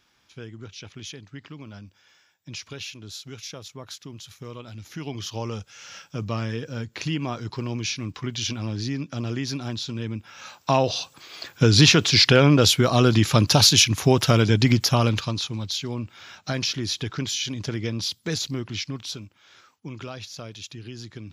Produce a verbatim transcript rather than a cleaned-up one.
wirtschaftliche Entwicklung und ein entsprechendes Wirtschaftswachstum zu fördern, eine Führungsrolle äh, bei äh, klimaökonomischen und politischen Analysen, Analysen einzunehmen, auch äh, sicherzustellen, dass wir alle die fantastischen Vorteile der digitalen Transformation, einschließlich der künstlichen Intelligenz, bestmöglich nutzen und gleichzeitig die Risiken